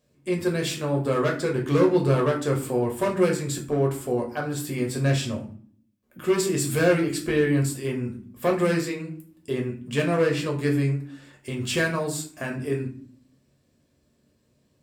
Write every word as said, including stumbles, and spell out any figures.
International Director, the Global Director for Fundraising Support for Amnesty International. Chris is very experienced in fundraising, in generational giving, in channels, and in